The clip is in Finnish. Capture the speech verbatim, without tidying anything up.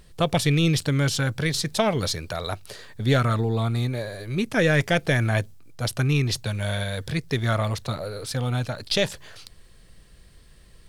Tapasi Niinistö myös prinssi Charlesin tällä vierailulla, niin mitä jäi käteen näitä tästä Niinistön brittivierailusta? Siellä on näitä Chef